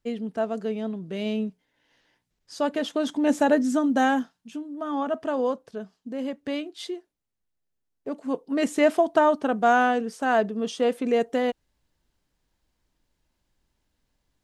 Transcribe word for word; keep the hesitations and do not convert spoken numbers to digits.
mesmo, estava ganhando bem. Só que as coisas começaram a desandar de uma hora para outra. De repente, eu co- comecei a faltar ao trabalho, sabe? O meu chefe, ele é até